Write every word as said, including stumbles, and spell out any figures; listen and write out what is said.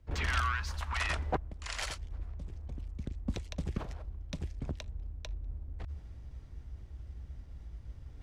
Terrorists win.